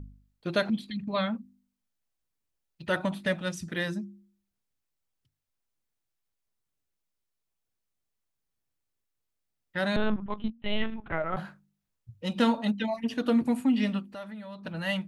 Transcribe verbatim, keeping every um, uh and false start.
Tu tá há quanto tempo lá? Tu tá há quanto tempo nessa empresa? Caramba, pouquinho tempo, cara. Então, então acho que eu tô me confundindo. Tu tava em outra, né?